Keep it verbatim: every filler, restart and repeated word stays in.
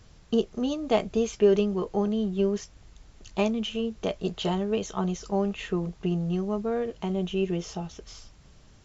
it means that this building will only use energy that it generates on its own through renewable energy resources